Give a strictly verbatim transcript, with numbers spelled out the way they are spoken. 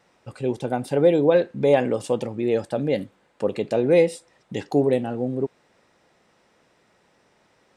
los que les gusta Cancerbero, igual vean los otros videos también, porque tal vez descubren algún grupo